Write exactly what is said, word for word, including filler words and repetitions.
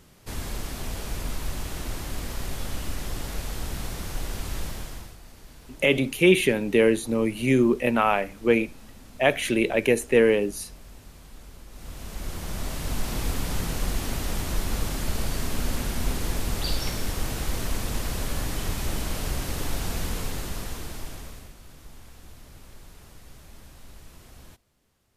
Education, there is no you and I. Wait, actually, I guess there is.